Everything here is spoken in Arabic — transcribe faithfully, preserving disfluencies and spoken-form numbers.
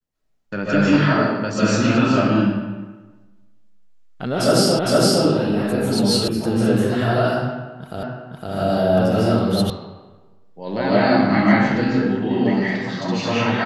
ثلاثين حلقة بس بس دي بتطلع مين؟ انا اصلا اصلا يعني في مصر ثلاثين حلقة آه بزهق بسرعة. والله والله انا انا معاك في ده، زي ما بتقول، هو بيحكي خمستاشر